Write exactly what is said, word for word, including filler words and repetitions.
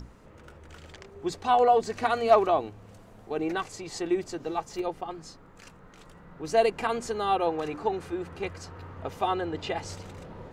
Was Paolo Di Canio wrong when he Nazi saluted the Lazio fans? Was Eric Cantona wrong when he kung fu kicked a fan in the chest?